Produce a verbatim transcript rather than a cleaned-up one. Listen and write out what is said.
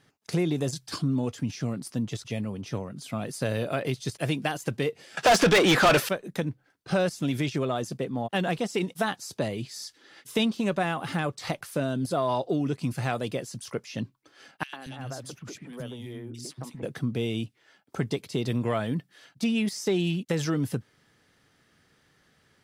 Clearly, there's a ton more to insurance than just general insurance, right? So uh, it's just, I think that's the bit, that's the bit you kind of can personally visualize a bit more. And I guess in that space, thinking about how tech firms are all looking for how they get subscription and how that subscription revenue is something that can be predicted and grown. Do you see there's room for